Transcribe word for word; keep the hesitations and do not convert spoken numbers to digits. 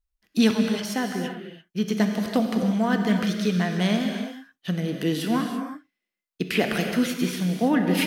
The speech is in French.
irremplaçable. Il était important pour moi d'impliquer ma mère, j'en avais besoin. Et puis après tout, c'était son rôle de